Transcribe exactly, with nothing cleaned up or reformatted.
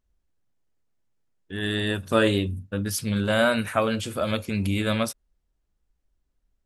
إيه طيب، بسم الله نحاول نشوف أماكن جديدة مثلا.